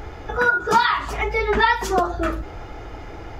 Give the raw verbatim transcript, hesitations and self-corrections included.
I got glass and then a basketball hoop.